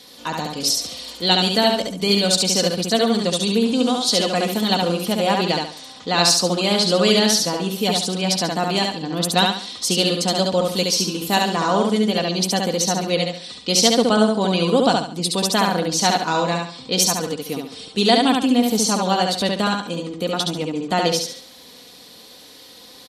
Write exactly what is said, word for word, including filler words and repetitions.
ataques. La mitad de los que se registraron en dos mil veintiuno se localizan en la provincia de Ávila. Las comunidades loberas, Galicia, Asturias, Cantabria y la nuestra siguen luchando por flexibilizar la orden de la ministra Teresa Ribera, que se ha topado con Europa, dispuesta a revisar ahora esa protección. Pilar Martínez es abogada experta en temas medioambientales.